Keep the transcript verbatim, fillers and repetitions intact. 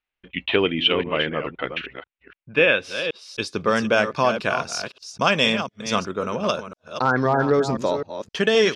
utilities owned by another country. This is the Burn Back Podcast. My name is Andrew Gonoella. I'm Ryan Rosenthal. Today,